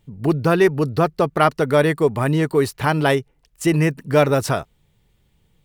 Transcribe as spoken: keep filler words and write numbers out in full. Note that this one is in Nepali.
बुद्धले बुद्धत्व प्राप्त गरेको भनिएको स्थानलाई चिह्नित गर्दछ।